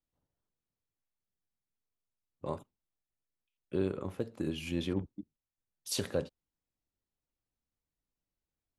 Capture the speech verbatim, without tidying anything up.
Bon, euh, en fait, j'ai j'ai oublié circadien.